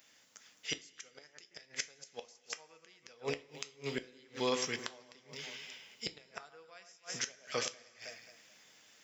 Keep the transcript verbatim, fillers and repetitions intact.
His dramatic entrance was probably the only thing really worth reporting in an otherwise drab affair.